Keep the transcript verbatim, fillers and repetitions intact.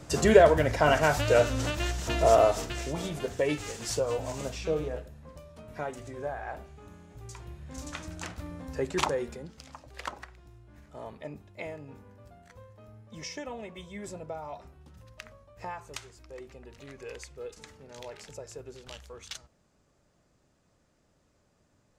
To do that, we're going to kind of have to uh, weave the bacon. So I'm going to show you how you do that. Take your bacon, um, and and you should only be using about half of this bacon to do this. But you know, like since I said this is my first time.